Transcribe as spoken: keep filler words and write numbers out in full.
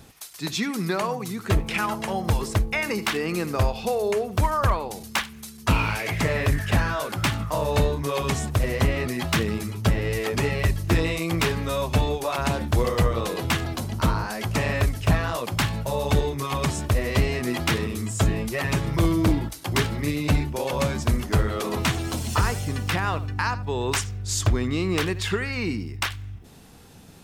Did you know you can count almost anything in the whole world? I can count almost anything, anything in the whole wide world. I can count almost anything. Sing and move with me, boys and girls. I can count apples swinging in a tree.